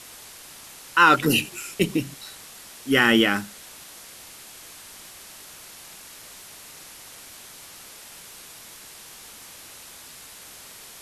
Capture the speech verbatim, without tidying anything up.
Ah, ok. Ya, ya.